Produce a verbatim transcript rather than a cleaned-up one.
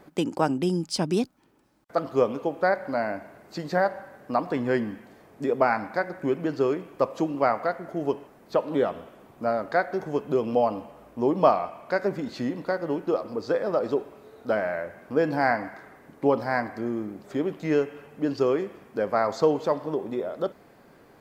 tỉnh Quảng Ninh cho biết. Tăng cường công tác là trinh sát, nắm tình hình địa bàn các tuyến biên giới, tập trung vào các khu vực trọng điểm là các cái khu vực đường mòn, lối mở, các cái vị trí mà các cái đối tượng mà dễ lợi dụng để lên hàng, tuồn hàng từ phía bên kia biên giới để vào sâu trong cái nội địa đất.